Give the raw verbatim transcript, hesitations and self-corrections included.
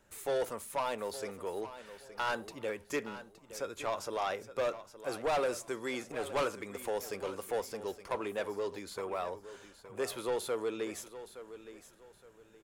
fourth and final single, and you know it didn't set the charts alight. But as well as the reason, you know, as well as it being the fourth single, the fourth single probably never will do so well. This was also released